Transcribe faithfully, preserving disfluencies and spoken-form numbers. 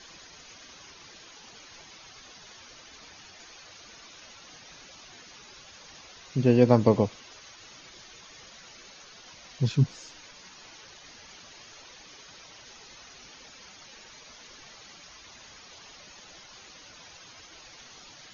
Yo, yo tampoco. Eso.